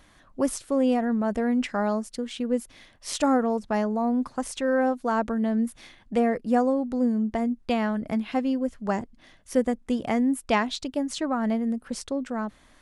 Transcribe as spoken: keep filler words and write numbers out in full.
wistfully at her mother and Charles till she was startled by a long cluster of laburnums, their yellow bloom bent down and heavy with wet, so that the ends dashed against her bonnet in the crystal drop.